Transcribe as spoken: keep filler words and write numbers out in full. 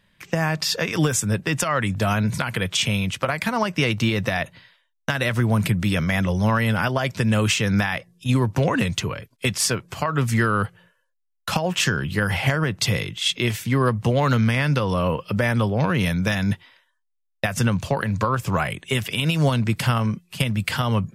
that, uh, listen, it, it's already done. It's not going to change. But I kind of like the idea that not everyone could be a Mandalorian. I like the notion that you were born into it. It's a part of your culture, your heritage. If you were born a Mandalo, a Mandalorian, then that's an important birthright. If anyone become can become